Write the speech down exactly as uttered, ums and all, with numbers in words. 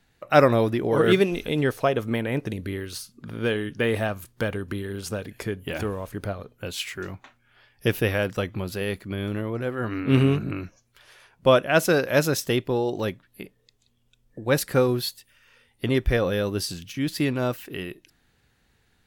I don't know the order. Or even in your flight of Man Anthony beers, they they have better beers that could yeah, throw off your palate. That's true. If they had like Mosaic Moon or whatever. Mm-hmm. Mm-hmm. But as a as a staple, like West Coast India Pale Ale, this is juicy enough. It